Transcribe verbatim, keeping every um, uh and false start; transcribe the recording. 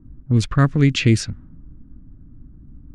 It was properly chastened.